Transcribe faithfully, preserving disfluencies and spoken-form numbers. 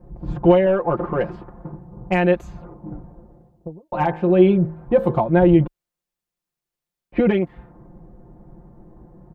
square or crisp. And it's actually difficult. Now, you're shooting